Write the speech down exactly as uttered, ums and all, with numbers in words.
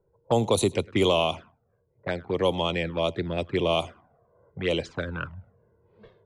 onko sitä tilaa, ikään kuin romaanien vaatimaa tilaa mielessä enää?